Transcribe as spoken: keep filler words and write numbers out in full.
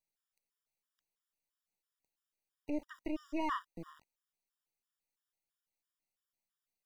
Это приятно.